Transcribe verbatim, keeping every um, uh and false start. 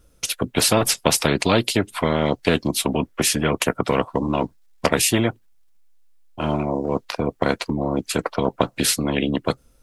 подписаться, поставить лайки. В пятницу будут посиделки, о которых вы много просили. Вот, поэтому те, кто подписаны или не подписаны,